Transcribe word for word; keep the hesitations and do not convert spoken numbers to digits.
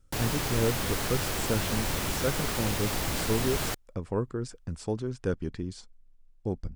I declared the first session of the Second Congress of Soviets of Workers and Soldiers Deputies open.